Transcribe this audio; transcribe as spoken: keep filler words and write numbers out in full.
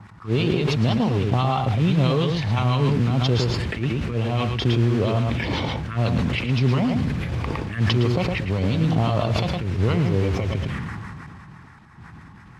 create its memory. Uh, he knows how not just to speak, but how to um, uh, change your brain and to affect your brain, uh, effective, very, very effective.